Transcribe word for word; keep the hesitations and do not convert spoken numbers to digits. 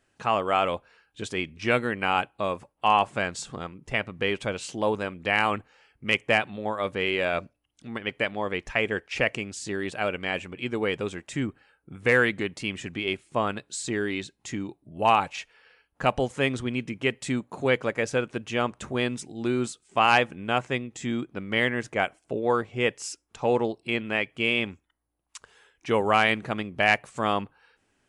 Colorado, just a juggernaut of offense. Um, Tampa Bay try to slow them down, make that more of a uh, make that more of a tighter checking series, I would imagine. But either way, those are two very good teams. Should be a fun series to watch. Couple things we need to get to quick. Like I said at the jump, Twins lose five nothing to the Mariners. Got four hits total in that game. Joe Ryan coming back from